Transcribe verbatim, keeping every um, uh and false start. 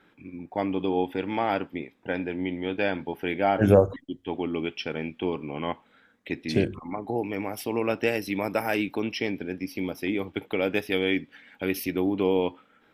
mm, quando dovevo fermarmi, prendermi il mio tempo, fregarmi Esatto, di tutto quello che c'era intorno, no? Che ti sì, diceva, ma come, ma solo la tesi, ma dai, concentrati, sì, ma se io per quella tesi avevi- avessi dovuto